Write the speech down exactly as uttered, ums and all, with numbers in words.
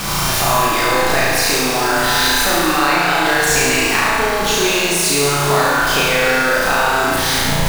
Oh yeah, we'll plant two more. From my understanding, apple trees do require care. Um,